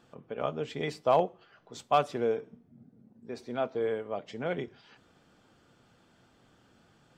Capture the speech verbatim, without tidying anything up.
perioadă și ei stau cu spațiile destinate vaccinării